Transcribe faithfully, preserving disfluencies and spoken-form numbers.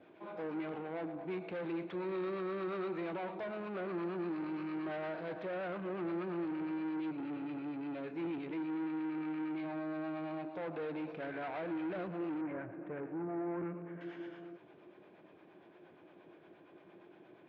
من ربك لتنذر قوما ما أتاهم من نذير من قبلك لعلهم يهتدون.